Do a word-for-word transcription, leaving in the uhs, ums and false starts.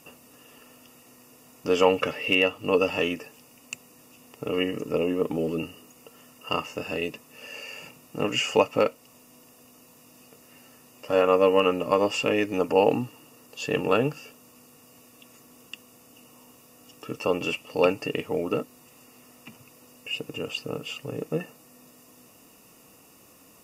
the zonker here, not the hide. They're a wee bit, they're a wee bit more than half the hide. And I'll just flip it, tie another one on the other side in the bottom, same length. Two turns is plenty to hold it. Just adjust that slightly.